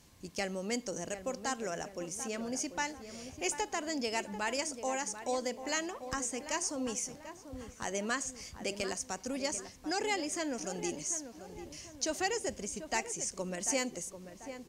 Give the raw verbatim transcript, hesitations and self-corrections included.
y que al momento de reportarlo a la policía municipal, esta tarda en llegar varias horas o de plano hace caso omiso, además de que las patrullas no realizan los rondines. Choferes de tricitaxis, comerciantes